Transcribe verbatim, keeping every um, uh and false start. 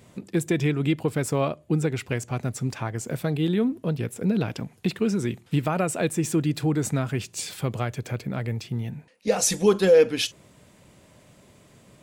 ist der Theologieprofessor unser Gesprächspartner zum Tagesevangelium und jetzt in der Leitung. Ich grüße Sie. Wie war das, als sich so die Todesnachricht verbreitet hat in Argentinien? Ja, sie wurde bestimmt